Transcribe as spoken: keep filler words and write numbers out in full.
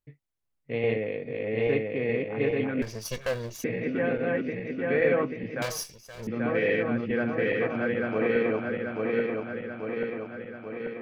Eh, eh, que hay necesita licencia, hay pero quizás donde no quieran pasar el poder,